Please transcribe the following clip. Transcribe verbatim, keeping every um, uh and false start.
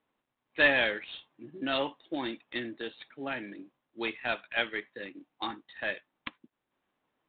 There's no point in disclaiming we have everything on tape.